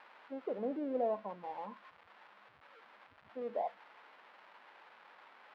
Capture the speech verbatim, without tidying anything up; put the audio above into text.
รู้สึกไม่ดีเลยค่ะหมอคือแบบ